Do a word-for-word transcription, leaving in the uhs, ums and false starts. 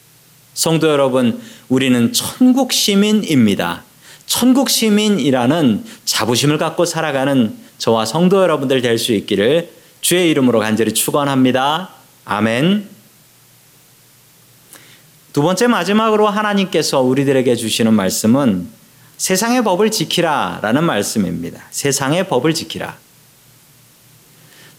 성도 여러분, 우리는 천국 시민입니다. 천국 시민이라는 자부심을 갖고 살아가는 저와 성도 여러분들 될 수 있기를 주의 이름으로 간절히 축원합니다. 아멘. 두 번째 마지막으로 하나님께서 우리들에게 주시는 말씀은 세상의 법을 지키라 라는 말씀입니다. 세상의 법을 지키라.